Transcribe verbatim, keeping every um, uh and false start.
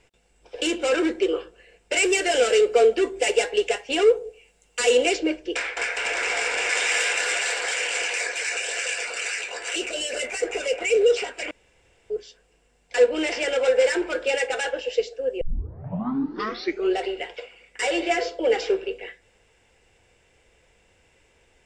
Y por último, premio de honor en conducta y aplicación a Inés Mezquita. Y con el reparto de premios ha terminado el curso. Algunas ya no volverán porque han acabado sus estudios. Con la vida. A ellas una súplica.